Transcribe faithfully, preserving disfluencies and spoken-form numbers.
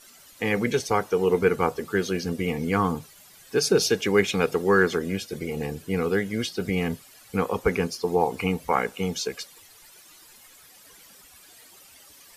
And we just talked a little bit about the Grizzlies and being young. This is a situation that the Warriors are used to being in. You know, they're used to being, you know, up against the wall, game five, game six.